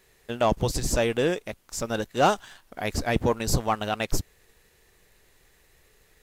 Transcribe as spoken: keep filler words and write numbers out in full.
ഇതിൻ്റെ opposite side X എന്ന് എടുക്കുക. എക്സ് ഹൈപ്പോട്ടന്യൂസ് വൺ കാരണം എക്സ്